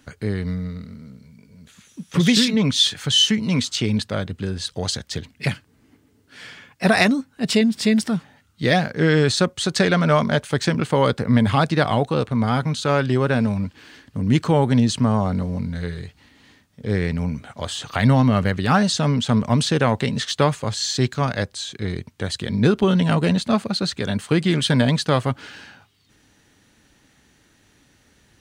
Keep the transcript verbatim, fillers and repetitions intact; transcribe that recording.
Øhm, forsynings, forsyningstjenester er det blevet oversat til. Ja. Er der andet af tjenester? Ja, øh, så, så taler man om, at for eksempel for, at man har de der afgrøder på marken, så lever der nogle, nogle mikroorganismer og nogle, øh, øh, nogle også regnorme og hvad ved jeg, som, som omsætter organisk stof og sikrer, at øh, der sker en nedbrydning af organiske stoffer, og så sker der en frigivelse af næringsstoffer.